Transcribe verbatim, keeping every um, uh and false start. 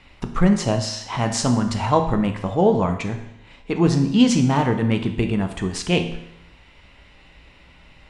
The princess had someone to help her make the hole larger. It was an easy matter to make it big enough to escape.